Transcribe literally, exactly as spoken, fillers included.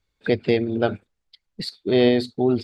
कहते हैं मतलब इस- ए, स्कूल